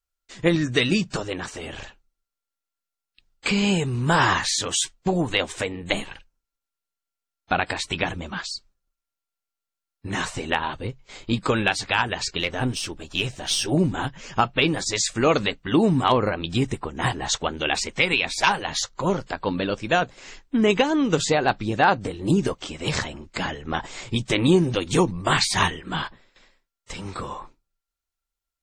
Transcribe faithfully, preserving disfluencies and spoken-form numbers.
el delito de nacer. ¿Qué más os pude ofender para castigarme más? Nace la ave, y con las galas que le dan su belleza suma, apenas es flor de pluma o ramillete con alas, cuando las etéreas alas corta con velocidad, negándose a la piedad del nido que deja en calma, y teniendo yo más alma, tengo